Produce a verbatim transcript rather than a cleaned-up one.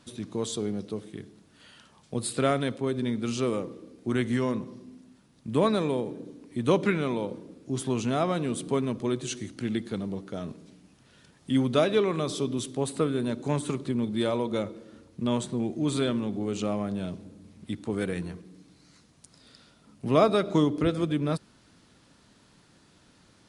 Kosova i Metohije od strane pojedinih država u regionu donelo i doprinelo usložnjavanju spoljnopolitičkih prilika na Balkanu i udaljilo nas od uspostavljanja konstruktivnog dijaloga na osnovu uzajamnog uvažavanja i poverenja. Vlada koju predvodim